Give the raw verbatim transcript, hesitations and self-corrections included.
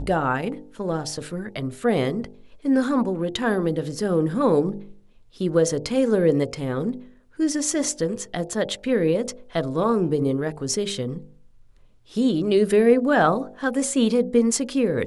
Guide, philosopher, and friend, in the humble retirement of his own home, he was a tailor in the town, whose assistance at such periods had long been in requisition. He knew very well how the seat had been secured.